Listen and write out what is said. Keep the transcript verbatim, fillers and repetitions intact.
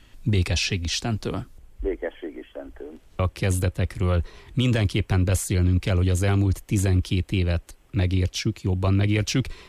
Békesség Istentől. Békesség Istentől. A kezdetekről mindenképpen beszélnünk kell, hogy az elmúlt tizenkét évet megértsük, jobban megértsük.